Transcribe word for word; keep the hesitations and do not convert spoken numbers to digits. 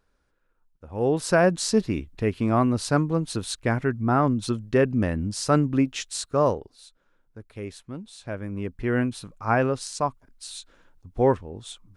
The whole sad city taking on the semblance of scattered mounds of dead men's sun-bleached skulls, the casements having the appearance of eyeless sockets, the portals